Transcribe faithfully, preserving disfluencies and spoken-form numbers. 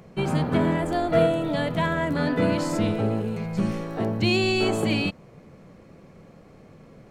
He's a dazzling, a diamond we see, a D C.